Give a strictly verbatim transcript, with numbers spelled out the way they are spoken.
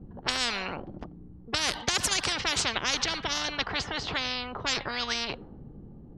Um, but that's my confession. I jump on the Christmas train quite early